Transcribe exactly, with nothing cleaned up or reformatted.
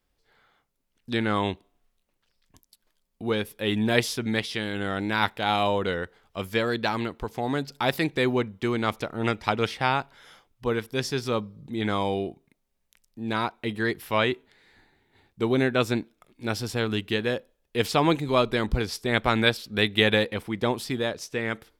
you know, with a nice submission or a knockout or a very dominant performance, I think they would do enough to earn a title shot. But if this is a, you know, not a great fight, the winner doesn't necessarily get it. If someone can go out there and put a stamp on this, they get it. If we don't see that stamp,